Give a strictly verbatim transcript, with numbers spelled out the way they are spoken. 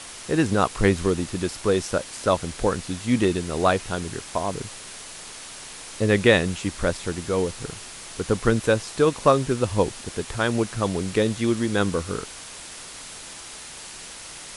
It is not praiseworthy to display such self-importance as you did in the lifetime of your father." And again she pressed her to go with her, but the princess still clung to the hope that the time would come when Genji would remember her.